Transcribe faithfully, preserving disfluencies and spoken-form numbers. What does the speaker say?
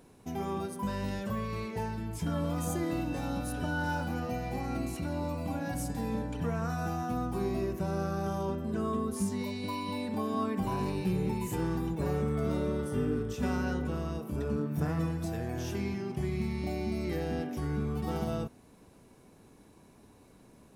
Rosemary and thyme, of sparrow and snow-breasted brown, without no seam or needle work, the child of the mountain, she'll be a true love.